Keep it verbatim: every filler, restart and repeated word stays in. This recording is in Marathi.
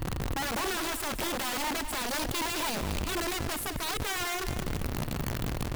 मधुमेहासाठी डाळिंब चालेल की नाही हे मला कसं काय कळणार?